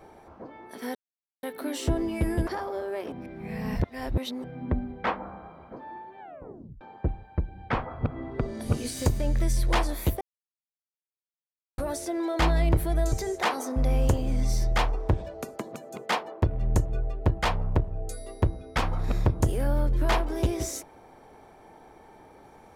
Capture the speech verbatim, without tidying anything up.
I've had a crush on you. Power Ranger. I used to think this was a fate, crossing my mind for those ten thousand days. You're probably